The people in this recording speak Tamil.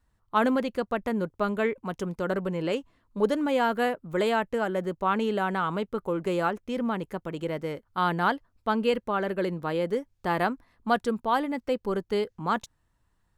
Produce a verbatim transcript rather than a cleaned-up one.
அனுமதிக்கப்பட்ட நுட்பங்கள் மற்றும் தொடர்பு நிலை முதன்மையாக விளையாட்டு அல்லது பாணியிலான அமைப்புக் கொள்கையால் தீர்மானிக்கப்படுகிறது, ஆனால் பங்கேற்பாளர்களின் வயது, தரம் மற்றும் பாலினத்தைப் பொறுத்து மாற்ற்